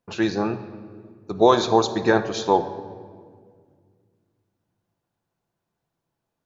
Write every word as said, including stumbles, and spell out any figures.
reason, the boy's horse began to slow.